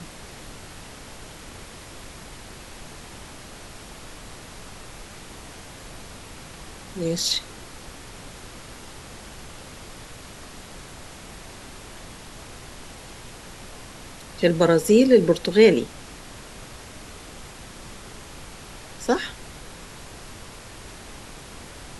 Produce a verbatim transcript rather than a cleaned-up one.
ماشي. في البرازيل البرتغالي. صح.